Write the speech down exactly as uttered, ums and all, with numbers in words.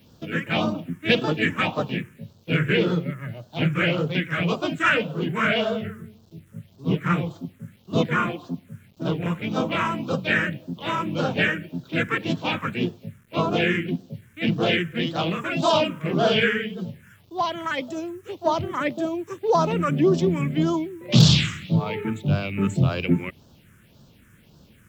They come, hippity hoppity, they're here and there, they elephants everywhere. Look out, look out, they're walking around the bed, on the head, hippity hoppity, parade, in great big elephants on parade. What'll I do? What'll I do? What an unusual view. I can stand the sight of work.